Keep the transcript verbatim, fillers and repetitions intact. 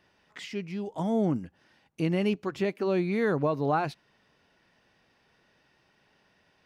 should you own in any particular year? Well, the last